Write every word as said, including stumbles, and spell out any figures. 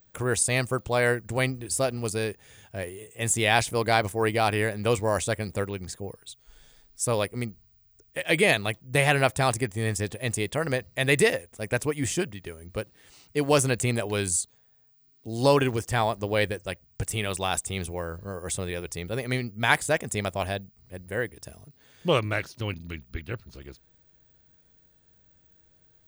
career Samford player. Dwayne Sutton was a, a N C Asheville guy before he got here, and those were our second and third leading scorers. So, like, I mean, again, like, they had enough talent to get to the N C double A tournament, and they did. Like, that's what you should be doing. But it wasn't a team that was loaded with talent the way that, like, Pitino's last teams were, or, or some of the other teams. I think, I mean, Mac's second team I thought had had very good talent. Well, Mac's no big, big difference, I guess.